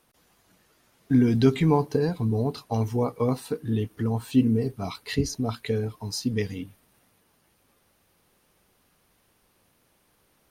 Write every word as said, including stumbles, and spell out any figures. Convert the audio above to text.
Le documentaire montre en voix off les plans filmés par Chris Marker en Sibérie.